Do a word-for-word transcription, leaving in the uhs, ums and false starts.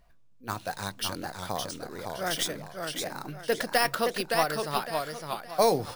Not the action, not that action, caused the reaction. Action. Yeah. The, that cookie pot is hot. hot. Oh,